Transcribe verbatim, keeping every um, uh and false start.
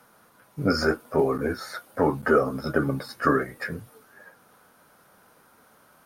The police put down the demonstration.